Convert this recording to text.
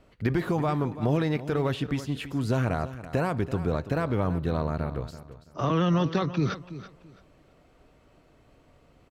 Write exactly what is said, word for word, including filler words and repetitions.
Kdybychom vám mohli některou vaši písničku zahrát, která by to byla, která by vám udělala radost? Ale no tak...